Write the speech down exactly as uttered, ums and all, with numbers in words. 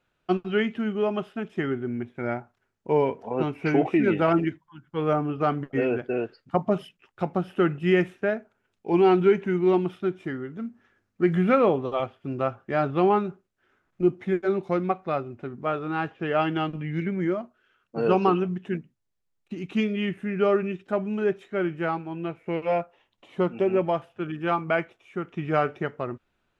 Android uygulamasına çevirdim mesela. O Aa, sana çok söylemiştim ya daha ilginç. önceki konuşmalarımızdan Evet, birinde. evet. Kapas Kapasitör G S'te onu Android uygulamasına çevirdim. Ve güzel oldu aslında. Yani zamanı planı koymak lazım tabii. Bazen her şey aynı anda yürümüyor. Evet hocam. Zamanla bütün ikinci, üçüncü, dördüncü kitabımı da çıkaracağım. Ondan sonra Hı tişörtleri hı. de bastıracağım. Belki tişört ticareti yaparım.